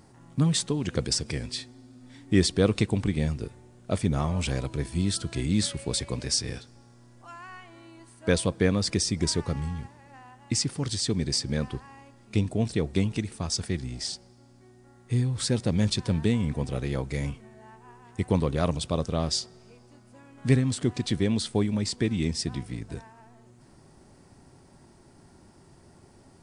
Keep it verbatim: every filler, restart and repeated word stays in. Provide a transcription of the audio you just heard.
Não estou de cabeça quente. E espero que compreenda. Afinal, já era previsto que isso fosse acontecer. Peço apenas que siga seu caminho. E se for de seu merecimento, que encontre alguém que lhe faça feliz. Eu certamente também encontrarei alguém. E quando olharmos para trás, veremos que o que tivemos foi uma experiência de vida.